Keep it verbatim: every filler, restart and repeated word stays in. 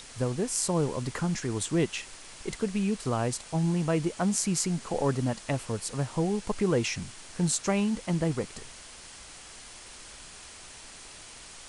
Though this soil of the country was rich, it could be utilized only by the unceasing coordinate efforts of a whole population, constrained and directed.